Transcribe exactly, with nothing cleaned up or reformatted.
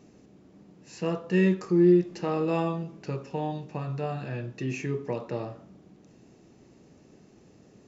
Satay Kuih Talam Tepong Pandan and Tissue Prata